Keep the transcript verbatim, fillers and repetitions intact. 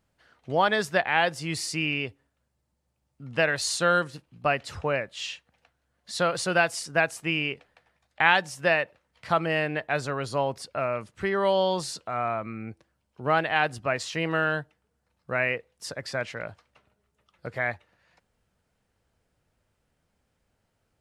One is the ads you see that are served by Twitch. So so that's that's the ads that come in as a result of pre-rolls, um, run ads by streamer, right, et cetera. Okay.